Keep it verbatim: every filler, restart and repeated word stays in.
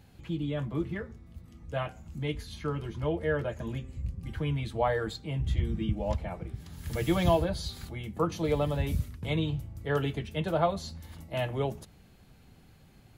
P D M boot here that makes sure there's no air that can leak between these wires into the wall cavity. So by doing all this, we virtually eliminate any air leakage into the house, and we'll